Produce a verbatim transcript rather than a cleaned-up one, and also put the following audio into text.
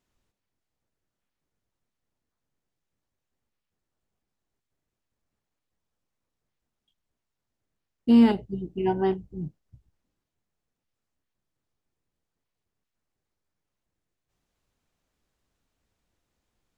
Sí, definitivamente.